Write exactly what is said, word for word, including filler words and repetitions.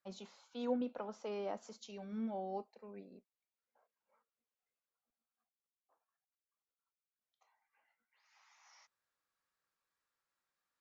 mais de filme para você assistir um ou outro e